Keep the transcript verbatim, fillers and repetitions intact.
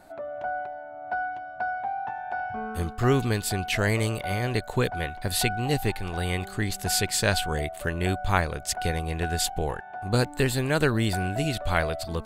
Improvements in training and equipment have significantly increased the success rate for new pilots getting into the sport. But there's another reason these pilots look